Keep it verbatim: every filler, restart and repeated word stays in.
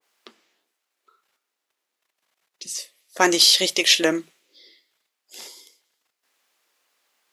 Das fand ich richtig schlimm.